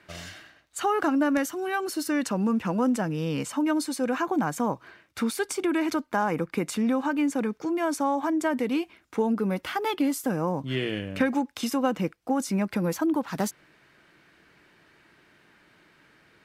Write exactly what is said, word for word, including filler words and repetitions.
서울 강남의 성형수술 전문 병원장이 성형수술을 하고 나서 도수 치료를 해줬다 이렇게 진료 확인서를 꾸며서 환자들이 보험금을 타내게 했어요. 예. 결국 기소가 됐고 징역형을 선고받았습니다.